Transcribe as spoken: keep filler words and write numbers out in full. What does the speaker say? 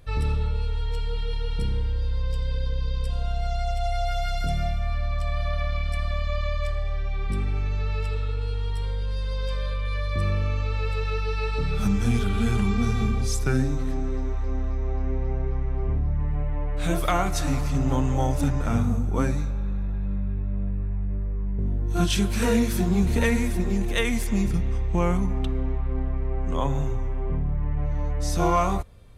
Have I taken on more than I weigh? But you gave and you gave and you gave me the world. No, so I'll